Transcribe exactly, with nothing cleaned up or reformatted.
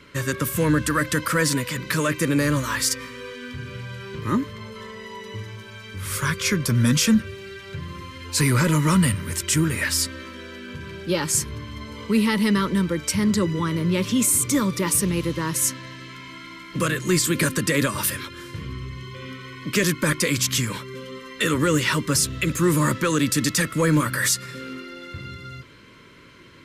that the former Director Kresnik had collected and analyzed. Huh? Fractured dimension? So you had a run-in with Julius? Yes. We had him outnumbered ten to one, and yet he still decimated us. But at least we got the data off him. Get it back to H Q. It'll really help us improve our ability to detect way markers.